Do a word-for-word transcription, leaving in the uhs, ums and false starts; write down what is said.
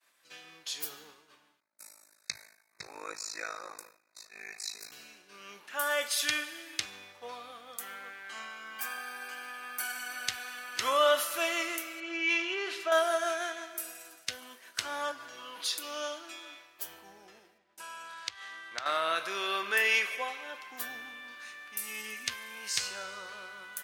着我想知情太痴狂，若非一番寒彻骨，哪得梅花扑鼻香。